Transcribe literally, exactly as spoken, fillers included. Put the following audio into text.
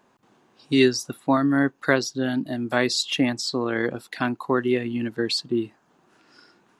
He is the former President and Vice-Chancellor of Concordia University.